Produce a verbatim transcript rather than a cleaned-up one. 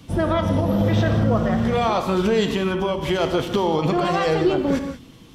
На вас будут пешеходы. Прекрасно, с женщиной пообщаться, что вы, ну конечно.